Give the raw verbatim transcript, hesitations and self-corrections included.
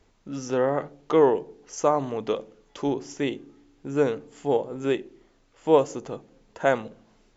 The girl seemed to see them for the first time.